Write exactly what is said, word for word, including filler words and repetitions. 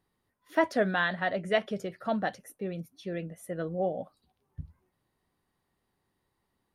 Fetterman had executive combat experience during the Civil War.